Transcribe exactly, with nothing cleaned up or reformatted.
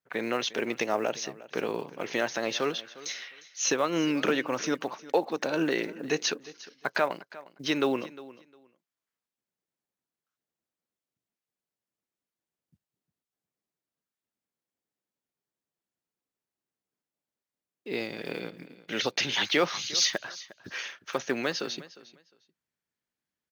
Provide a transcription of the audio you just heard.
que no les permiten hablarse, pero al final están ahí solos. Se van rollo conocido poco a poco, tal. De, de hecho, acaban yendo uno. Eh, lo tenía yo, o sea, fue hace un mes o sí.